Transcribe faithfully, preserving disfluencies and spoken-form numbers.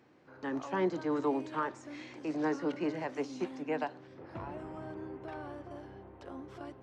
I'm trying to deal with all types, even those who appear to have their shit together.